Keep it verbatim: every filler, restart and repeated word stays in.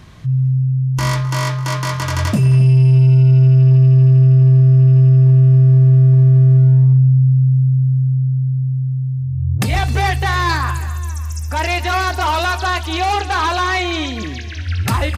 की ओर दहलाई